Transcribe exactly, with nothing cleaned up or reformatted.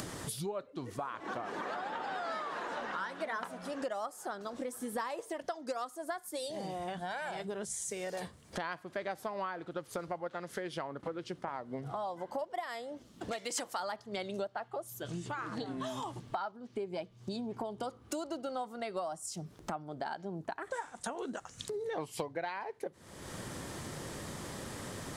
Zoto, vaca. Ai, Graça, que grossa. Não precisais ser tão grossas assim. É, ah. é grosseira. Tá, fui pegar só um alho que eu tô precisando pra botar no feijão. Depois eu te pago. Ó, oh, vou cobrar, hein? Mas deixa eu falar que minha língua tá coçando. Fala. O Pablo teve aqui e me contou tudo do novo negócio. Tá mudado, não tá? Tá, tá mudado. Eu sou grata.